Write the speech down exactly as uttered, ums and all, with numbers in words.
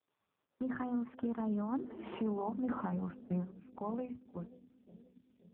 Михайловский район, село Михайловцы, школа искусств.